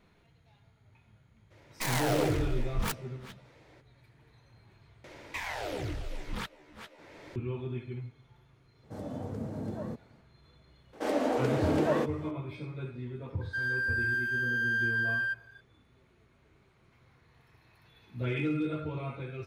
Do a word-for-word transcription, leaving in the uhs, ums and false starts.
പുരോഗതിക്കും പരിശ്രമപ്പെട്ട മനുഷ്യരുടെ ജീവിത പ്രശ്നങ്ങൾ പരിഹരിക്കുന്നതിന് വേണ്ടിയുള്ള ദൈനംദിന പോരാട്ടങ്ങൾ